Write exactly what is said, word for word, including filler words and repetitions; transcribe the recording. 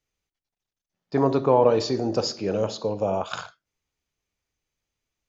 Dim ond y gorau sydd yn dysgu yn yr ysgol fach.